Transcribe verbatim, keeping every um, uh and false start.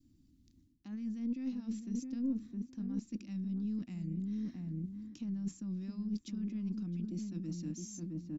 Alexandra Health System, Temasek Avenue, and Canossaville Children and Community Services.